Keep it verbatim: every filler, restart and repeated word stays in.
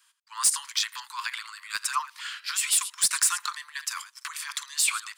Pour l'instant, vu que j'ai pas encore réglé mon émulateur, je suis sur BlueStack cinq comme émulateur. Vous pouvez le faire tourner sur N D